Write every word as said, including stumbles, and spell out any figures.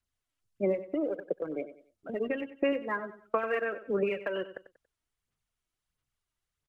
நினைத்து எடுத்துக்கொண்டேன். எங்களுக்கு நான் சகோதர ஊழியர்கள்